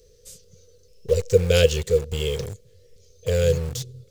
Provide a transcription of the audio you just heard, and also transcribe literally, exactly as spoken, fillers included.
like the magic of being. And